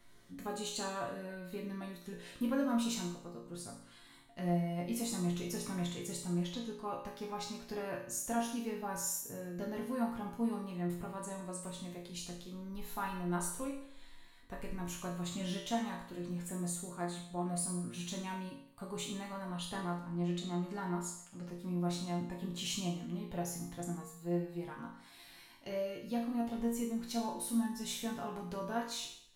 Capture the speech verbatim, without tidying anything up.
dwadzieścia w jednym moim stylu. Nie podoba mi się sianko pod obrusem. I coś tam jeszcze, i coś tam jeszcze, i coś tam jeszcze, tylko takie właśnie, które straszliwie Was denerwują, krępują, nie wiem, wprowadzają Was właśnie w jakiś taki niefajny nastrój. Tak jak na przykład właśnie życzenia, których nie chcemy słuchać, bo one są życzeniami kogoś innego na nasz temat, a nie życzeniami dla nas, albo takimi właśnie, takim ciśnieniem, nie? I presją, która jest na nas wywierana. Jaką ja tradycję bym chciała usunąć ze świąt albo dodać?